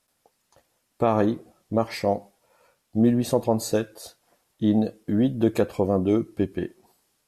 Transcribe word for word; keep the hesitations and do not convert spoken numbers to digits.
Paris, Marchand, mille huit cent trente-sept, in. huit de quatre-vingt-deux, pp.